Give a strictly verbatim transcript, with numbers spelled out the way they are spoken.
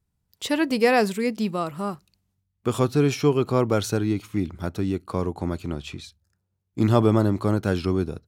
چرا دیگر از روی دیوارها؟ به خاطر شوق کار بر سر یک فیلم، حتی یک کار و کمک ناچیز. اینها به من امکان تجربه داد.